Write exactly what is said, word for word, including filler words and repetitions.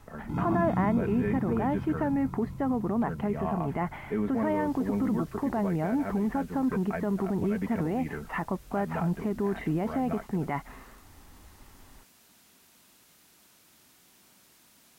터널 안 일 차로가 시설물 보수 작업으로 막혀 있어서입니다. 또 서해안고속도로 목포 방면 동서천 분기점 부분 일 차로에 작업과 정체도 주의하셔야겠습니다.